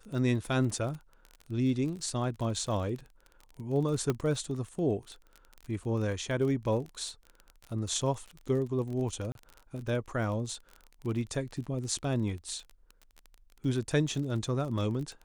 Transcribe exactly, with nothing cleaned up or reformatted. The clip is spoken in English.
and the Infanta, leading side by side, were almost abreast of the fort before their shadowy bulks and the soft gurgle of water at their prows were detected by the Spaniards, whose attention until that moment